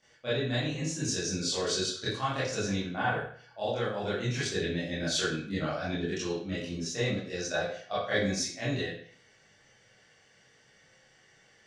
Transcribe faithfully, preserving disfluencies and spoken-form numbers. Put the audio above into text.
But in many instances in the sources, the context doesn't even matter. All they're all they're interested in in a certain, you know, an individual making the statement is that a pregnancy ended.